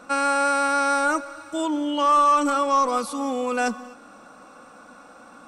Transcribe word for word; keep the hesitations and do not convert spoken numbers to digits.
الله ورسوله